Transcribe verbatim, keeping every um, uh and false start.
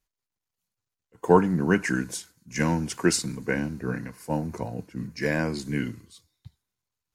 According to Richards, Jones christened the band during a phone call to Jazz News.